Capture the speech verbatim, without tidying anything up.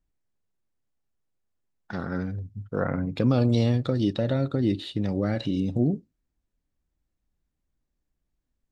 À, rồi cảm ơn nha, có gì tới đó, có gì khi nào qua thì hú.